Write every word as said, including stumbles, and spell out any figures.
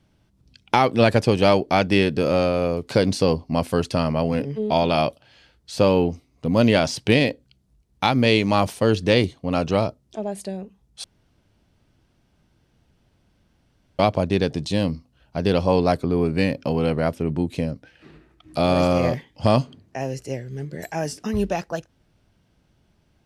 I, like I told you, I, I did the uh, cut and sew my first time. I went mm-hmm. all out. So the money I spent, I made my first day when I dropped. Oh, that's dope. Drop I did at the gym. I did a whole like a little event or whatever after the boot camp. Uh, I was there. Huh? I was there, remember? I was on your back like